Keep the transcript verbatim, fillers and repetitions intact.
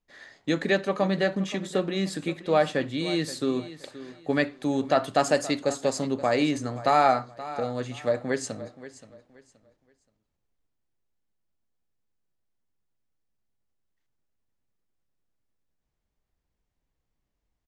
E eu queria trocar uma ideia contigo sobre isso. O que que tu acha disso? Como é que tu tá? Tu tá satisfeito com a situação do país? Não tá? Então a gente vai conversando.